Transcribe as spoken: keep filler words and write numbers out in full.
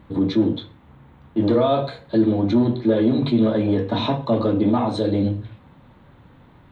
وجود. إدراك الموجود لا يمكن أن يتحقق بمعزل